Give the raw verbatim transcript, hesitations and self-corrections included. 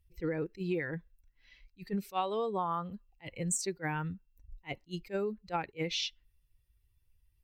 throughout the year. You can follow along at Instagram at eco dot ish.